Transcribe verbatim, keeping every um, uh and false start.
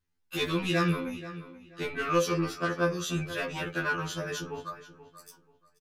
Quedó mirándome, temblorosos los párpados y entreabierta la rosa de su boca.